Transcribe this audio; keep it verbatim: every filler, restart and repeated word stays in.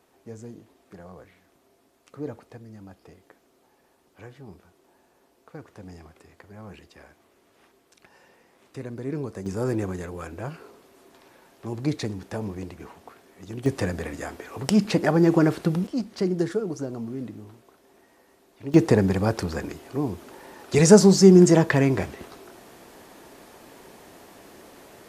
yaza birababaje kubera kutamenya amateka arabyumva kubera kutamenya amateka birababaje cyane iterambere y'inkotanyi zazaniye abanyarwanda n'ubwicanyi butamu mu bindi bihugu iryo ryo terambere rya mbere ubwicanyi abanyarwanda bafite ubwicanyi dashobora gusanga mu bindi bihugu iryo terambere batuzaniye urumva gereza zuzuyemo inzira karengane